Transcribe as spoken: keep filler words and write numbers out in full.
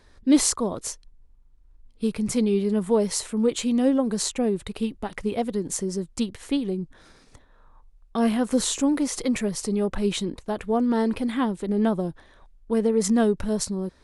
"Miss Scott," he continued in a voice from which he no longer strove to keep back the evidences of deep feeling, "I have the strongest interest in your patient that one man can have in another where there is no personal